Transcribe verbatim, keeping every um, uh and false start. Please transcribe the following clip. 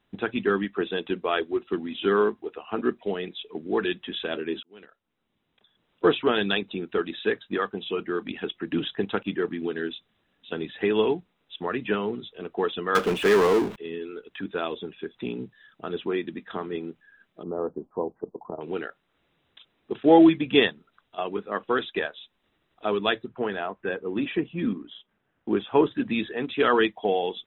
Kentucky Derby presented by Woodford Reserve with one hundred points awarded to Saturday's winner. First run in nineteen thirty-six, the Arkansas Derby has produced Kentucky Derby winners Sonny's Halo, Smarty Jones, and of course American Pharoah in two thousand fifteen on his way to becoming America's twelfth Triple Crown winner. Before we begin uh, with our first guest, I would like to point out that Alicia Hughes, who has hosted these N T R A calls